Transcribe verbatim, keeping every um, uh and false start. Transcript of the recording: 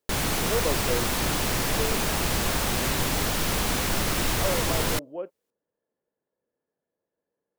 Alright, Michael, what